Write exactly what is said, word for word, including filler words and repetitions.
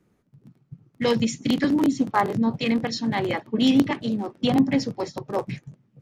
Los distritos municipales no tienen personalidad jurídica y no tienen presupuesto propio.